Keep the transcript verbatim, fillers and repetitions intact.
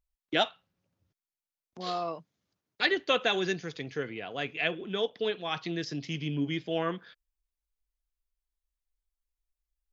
Yep. Whoa. I just thought that was interesting trivia. Like, at no point watching this in T V movie form